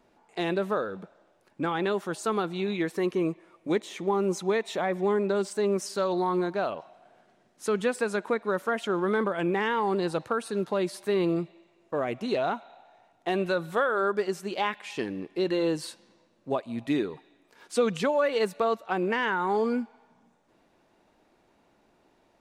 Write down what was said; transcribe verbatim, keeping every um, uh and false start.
and a verb. Now, I know for some of you, you're thinking, which one's which? I've learned those things so long ago. So just as a quick refresher, remember a noun is a person, place, thing, or idea, and the verb is the action. It is what you do. So joy is both a noun